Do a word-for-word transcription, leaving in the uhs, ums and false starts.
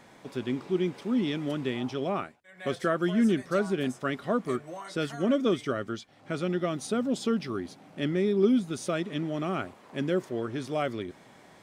including three in one day in July. Bus Driver Union President Frank Harper says one of those drivers has undergone several surgeries and may lose the sight in one eye, and therefore his livelihood.